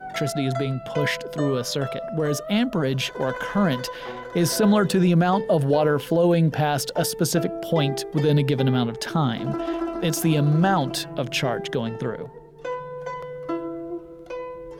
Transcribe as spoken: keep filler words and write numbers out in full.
Electricity is being pushed through a circuit, whereas amperage, or current, is similar to the amount of water flowing past a specific point within a given amount of time. It's the amount of charge going through.